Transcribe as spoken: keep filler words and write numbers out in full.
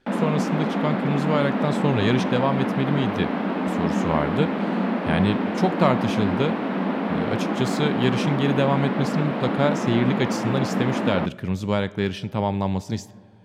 Sonrasında çıkan kırmızı bayraktan sonra yarış devam etmeli miydi sorusu vardı. Yani çok tartışıldı. E, açıkçası yarışın geri devam etmesini mutlaka seyirlik açısından istemişlerdir. Kırmızı bayrakla yarışın tamamlanmasını istemişlerdir.